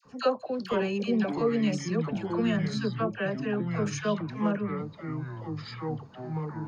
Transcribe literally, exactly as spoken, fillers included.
kuvuga ko utayirinda ko winagiyeho kugira uko yanduza urupapuro rero ko ushobora gutuma ruba